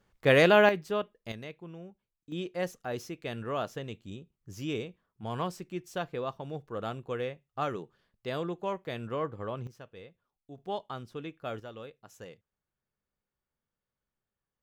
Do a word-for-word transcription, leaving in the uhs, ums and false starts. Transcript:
কেৰেলা ৰাজ্যত এনে কোনো ইএচআইচি কেন্দ্ৰ আছে নেকি যিয়ে মনঃচিকিৎসা সেৱাসমূহ প্ৰদান কৰে আৰু তেওঁলোকৰ কেন্দ্ৰৰ ধৰণ হিচাপে উপ-আঞ্চলিক কাৰ্যালয় আছে?